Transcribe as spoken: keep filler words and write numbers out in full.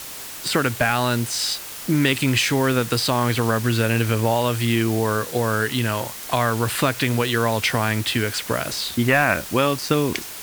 sort of balance making sure that the songs are representative of all of you, or, or, you know, are reflecting what you're all trying to express? Yeah, well, so